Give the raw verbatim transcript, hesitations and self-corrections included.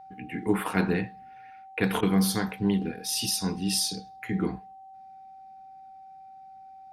du Haut-Fradais, quatre-vingt-cinq mille six cent dix Cugand